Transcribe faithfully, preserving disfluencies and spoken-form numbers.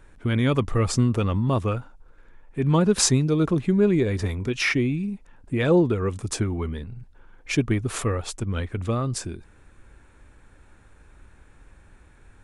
To any other person than a mother, it might have seemed a little humiliating that she, the elder of the two women, should be the first to make advances.